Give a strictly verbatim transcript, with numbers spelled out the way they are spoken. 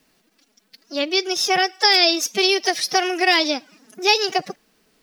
Я бедный сирота из приюта в Штормграде. Дяденька